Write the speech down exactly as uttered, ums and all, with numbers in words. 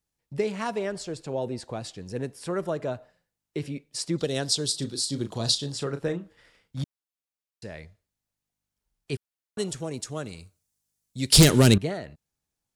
They have answers to all these questions. And it's sort of like a, if you, stupid answers, stupid, stupid questions sort of thing. You say, if you run in twenty twenty, you can't run again.